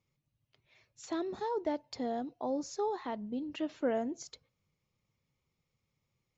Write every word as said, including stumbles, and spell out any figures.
Somehow that term also had been referenced.